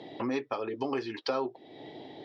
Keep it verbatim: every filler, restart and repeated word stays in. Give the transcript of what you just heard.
par les bons résultats au